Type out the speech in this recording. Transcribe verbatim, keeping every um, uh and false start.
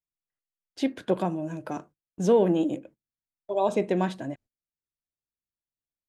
チップとかもなんか、象にもらわせてましたね。